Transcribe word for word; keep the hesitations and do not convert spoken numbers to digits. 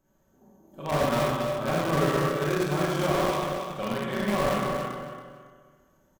Come on now, Edward, it is my job. Don't make me run.